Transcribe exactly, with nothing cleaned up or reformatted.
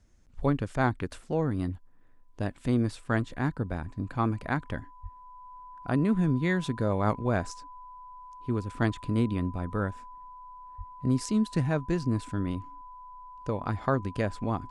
Point of fact, it's Florian, that famous French acrobat and comic actor. I knew him years ago out west. He was a French-Canadian by birth, and he seems to have business for me, though I hardly guess what.